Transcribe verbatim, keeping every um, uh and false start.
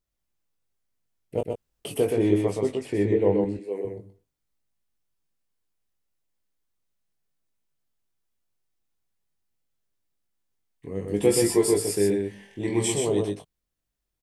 Qui t'a fait, enfin, c'est quoi qui te fait aimer leur musique vraiment? Ouais. Mais toi, c'est quoi ça? C'est l'émotion, elle est trop.